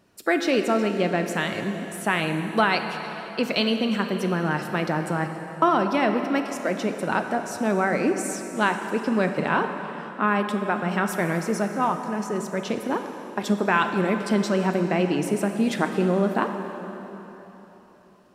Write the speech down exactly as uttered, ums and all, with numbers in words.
Spreadsheets, I was like, yeah, babe, same, same. Like, if anything happens in my life, my dad's like, oh, yeah, we can make a spreadsheet for that. That's no worries. Like, we can work it out. I talk about my house renos. He's like, oh, can I see a spreadsheet for that? I talk about, you know, potentially having babies. He's like, are you tracking all of that?